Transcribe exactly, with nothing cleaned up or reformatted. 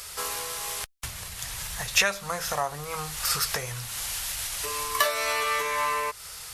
А сейчас мы сравним сустейн.